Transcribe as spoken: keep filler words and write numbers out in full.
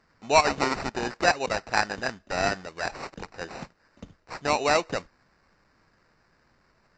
What I usually do is get what I can and then burn the rest, because it's not welcome.